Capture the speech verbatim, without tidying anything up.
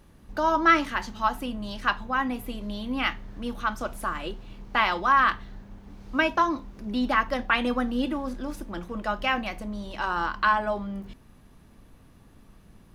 ก็ไม่ค่ะเฉพาะซีนนี้ค่ะเพราะว่าในซีนนี้เนี่ยมีความสดใสแต่ว่าไม่ต้องดีดาเกินไปในวันนี้ดูรู้สึกเหมือนคุณกอแก้วเนี่ยจะมีเอ่ออารมณ์